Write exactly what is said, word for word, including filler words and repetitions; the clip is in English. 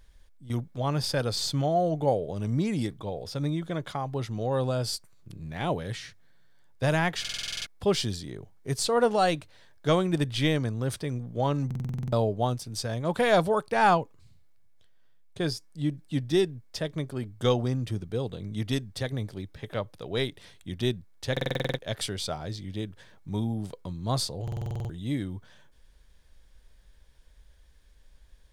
You want to set a small goal, an immediate goal, something you can accomplish more or less now-ish that actually pushes you. It's sort of like going to the gym and lifting one bell once and saying, okay, I've worked out. Because you you did technically go into the building. You did technically pick up the weight. You did technically exercise. You did move a muscle for you.